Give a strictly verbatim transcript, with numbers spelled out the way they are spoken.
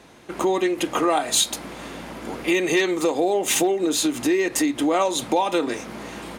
according to Christ. For in him the whole fullness of deity dwells bodily,